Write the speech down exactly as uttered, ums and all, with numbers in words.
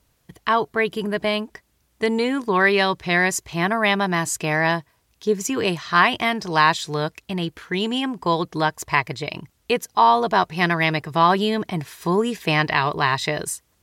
without breaking the bank. The new L'Oreal Paris Panorama Mascara gives you a high-end lash look in a premium gold luxe packaging. It's all about panoramic volume and fully fanned-out lashes.